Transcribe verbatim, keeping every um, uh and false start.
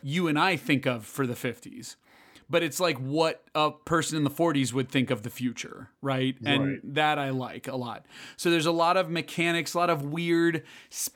you and I think of for the fifties. But it's like what a person in the forties would think of the future, right? And right. that I like a lot. So there's a lot of mechanics, a lot of weird